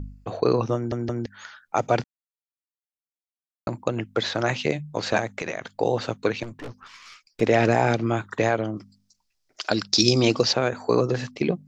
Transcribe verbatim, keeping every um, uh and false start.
los juegos donde, donde aparte con el personaje, o sea, crear cosas, por ejemplo, crear armas, crear alquimia y cosas, juegos de ese estilo.